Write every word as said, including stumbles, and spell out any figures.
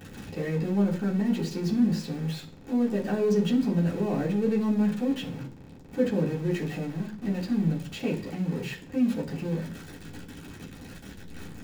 Telling to one of Her Majesty's ministers, or that I was a gentleman at large living on my fortune, retorted Richard Hare, in a tone of chafed anguish, painful to hear.